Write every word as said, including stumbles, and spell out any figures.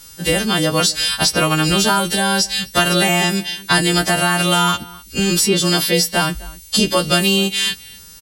terme. Llavors es troben amb nosaltres, parlem, anem a aterrar-la, si és una festa, qui pot venir,